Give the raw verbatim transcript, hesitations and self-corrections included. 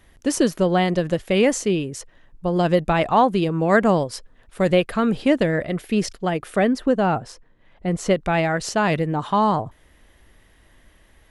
This is the land of the Phæaces, beloved by all the immortals, for they come hither and feast like friends with us, and sit by our side in the hall.